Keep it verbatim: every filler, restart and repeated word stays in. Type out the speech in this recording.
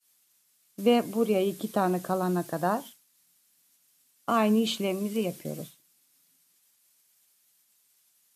Ve buraya iki tane kalana kadar aynı işlemimizi yapıyoruz.